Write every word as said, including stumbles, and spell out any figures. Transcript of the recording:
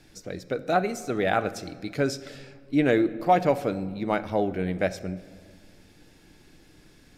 Space. But that is the reality, because, you know, quite often you might hold an investment